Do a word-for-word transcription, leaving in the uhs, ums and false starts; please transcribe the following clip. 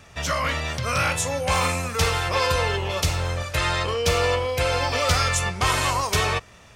Joey, that's wonderful.